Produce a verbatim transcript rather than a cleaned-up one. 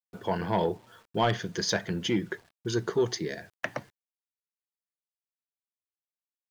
upon Hull, wife of the second Duke, was a courtier.